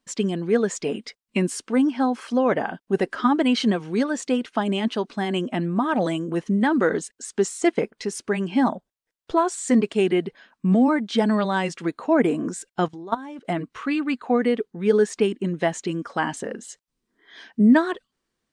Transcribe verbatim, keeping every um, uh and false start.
investing in real estate in Spring Hill, Florida, with a combination of real estate financial planning and modeling with numbers specific to Spring Hill, plus syndicated more generalized recordings of live and pre-recorded real estate investing classes. Not